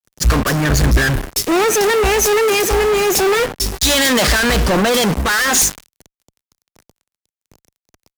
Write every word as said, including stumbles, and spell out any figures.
compañeros en plan, mira, Sona, mira, Sona, mira, Sona, mira, Sona. ¿Quieren dejarme comer en paz?